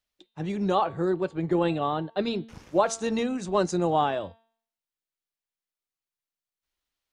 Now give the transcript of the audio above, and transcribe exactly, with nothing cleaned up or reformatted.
Have you not heard what's been going on? I mean, watch the news once in a while.